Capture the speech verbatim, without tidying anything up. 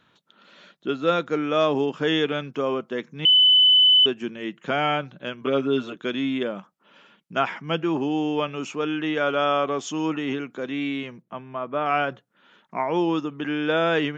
Jazakallahu khairan to our technician, Junaid Khan, and brother Zakaria. Nahmaduhu wa nusalli ala rasulihil kareem. Amma ba'd. A'udhu billahi